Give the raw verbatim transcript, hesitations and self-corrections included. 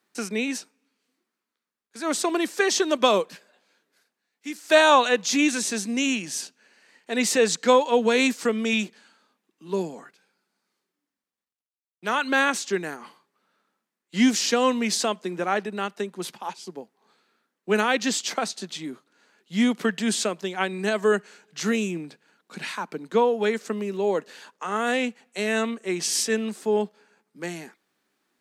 his knees? Because there were so many fish in the boat. He fell at Jesus' knees. And he says, go away from me, Lord. Not master now. You've shown me something that I did not think was possible. When I just trusted you, you produced something I never dreamed could happen. Go away from me, Lord. I am a sinful man.